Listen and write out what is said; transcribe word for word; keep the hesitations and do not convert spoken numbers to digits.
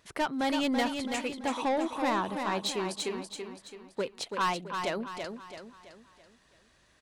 I've got money got enough money to enough treat the whole crowd if I choose to, which I don't.